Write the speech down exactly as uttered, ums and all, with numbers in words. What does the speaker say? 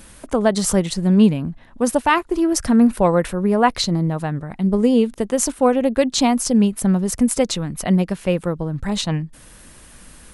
The legislator to the meeting was the fact that he was coming forward for re-election in November and believed that this afforded a good chance to meet some of his constituents and make a favorable impression.